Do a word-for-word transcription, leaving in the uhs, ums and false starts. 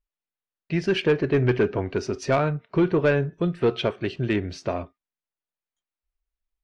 Diese stellte den Mittelpunkt des sozialen, kulturellen und wirtschaftlichen Lebens dar.